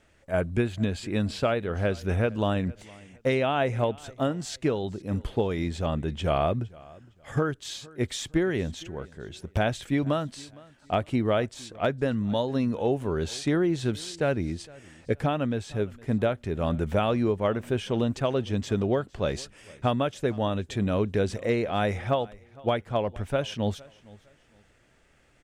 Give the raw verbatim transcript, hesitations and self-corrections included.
At Business Insider has the headline, A I helps unskilled employees on the job, hurts experienced workers. The past few months, Aki writes, I've been mulling over a series of studies economists have conducted on the value of artificial intelligence in the workplace, how much they wanted to know, does A I help white-collar professionals?